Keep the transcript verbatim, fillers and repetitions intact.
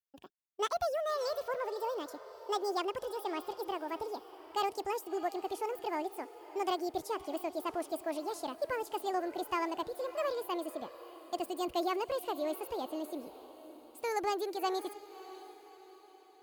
На этой юная леди форма выглядела иначе. Над ней явно потрудился мастер из дорогого ателье. Короткий плащ с глубоким капюшоном скрывал лицо, но дорогие перчатки, высокие сапожки с кожи ящера и палочка с лиловым кристаллом-накопителем говорили сами за себя. Эта студентка явно происходила из состоятельной семьи. Стоило блондинке заметить